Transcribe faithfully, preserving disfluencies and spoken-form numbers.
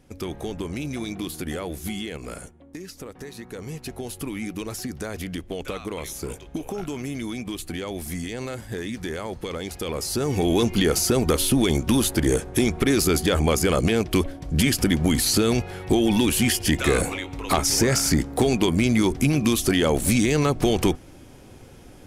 O Condomínio Industrial Viena. Estrategicamente construído na cidade de Ponta Grossa, o Condomínio Industrial Viena é ideal para a instalação ou ampliação da sua indústria, empresas de armazenamento, distribuição ou logística. Acesse condomínio industrial viena ponto com.